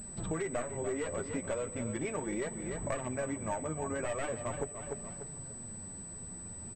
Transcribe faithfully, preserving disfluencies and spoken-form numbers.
थोड़ी डाउन हो गई है और इसकी कलर थीम ग्रीन हो गई है और हमने अभी नॉर्मल मोड में डाला है। इसमें आपको